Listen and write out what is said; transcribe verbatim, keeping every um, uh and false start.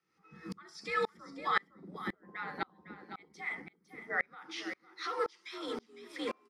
On a scale from one, one, not at all, not at all, and ten, ten, very much, how much pain do you feel?